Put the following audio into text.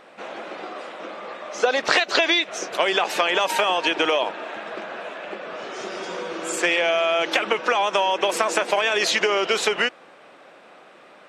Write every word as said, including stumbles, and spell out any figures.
Ça allait très très vite. Oh, il a faim, il a faim, Didier Delors. C'est euh, calme plat hein, dans, dans Saint-Symphorien à l'issue de, de ce but.